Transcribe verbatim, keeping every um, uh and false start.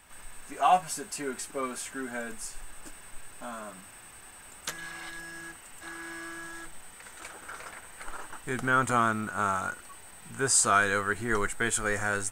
the opposite to exposed screw heads. Um, it would mount on uh, this side over here, which basically has